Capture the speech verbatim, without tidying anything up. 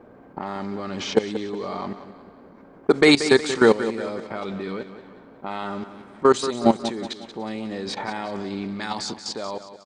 I'm going to show you um, the basics really of how to do it. Um, first thing I want to explain is how the mouse itself